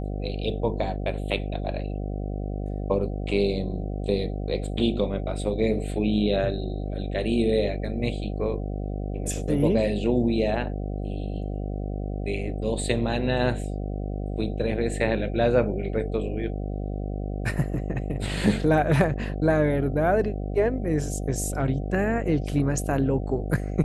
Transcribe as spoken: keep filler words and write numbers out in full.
época perfecta para ir. Porque, te explico, me pasó que fui al, al Caribe, acá en México, y me tocó época de lluvia, y de dos semanas fui tres veces a la playa porque el resto llovió. La, la, la verdad, Adrián, es, es ahorita el clima está loco.